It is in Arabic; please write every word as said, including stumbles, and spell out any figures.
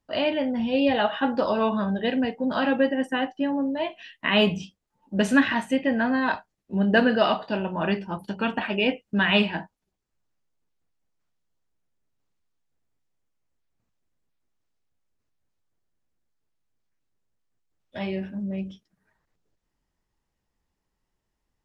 وقال ان هي لو حد قراها من غير ما يكون قرا بضع ساعات في يوم ما عادي. بس انا حسيت ان انا مندمجة اكتر لما قريتها، افتكرت حاجات معاها. ايوه فهماكي.